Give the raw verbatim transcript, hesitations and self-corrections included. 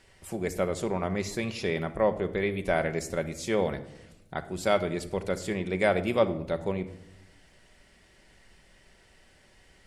fuga è stata solo una messa in scena proprio per evitare l'estradizione, accusato di esportazione illegale di valuta con i